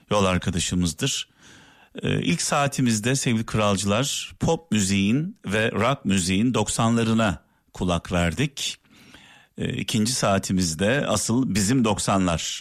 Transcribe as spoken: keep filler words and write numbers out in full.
yol arkadaşımızdır. Ee, ilk saatimizde sevgili kralcılar pop müziğin ve rock müziğin doksanlarına kulak verdik. Ee, ikinci saatimizde asıl bizim doksanlar